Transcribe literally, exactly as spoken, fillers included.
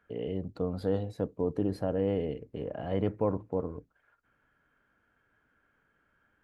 Eh, entonces se puede utilizar eh, eh, aire por, por,